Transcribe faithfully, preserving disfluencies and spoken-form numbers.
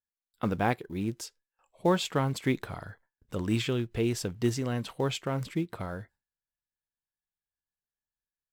On the back it reads, Horse-Drawn Streetcar, the leisurely pace of Disneyland's horse-drawn streetcar.